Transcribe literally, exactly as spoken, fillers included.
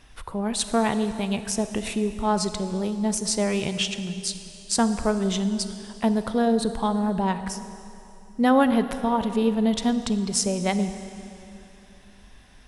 Of course, for anything except a few positively necessary instruments, some provisions, and the clothes upon our backs. No one had thought of even attempting to save anything.